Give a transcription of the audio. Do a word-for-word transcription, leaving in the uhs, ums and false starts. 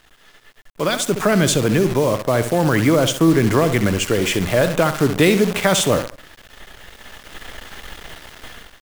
Well, that's the premise of a new book by former U S Food and Drug Administration head Doctor David Kessler.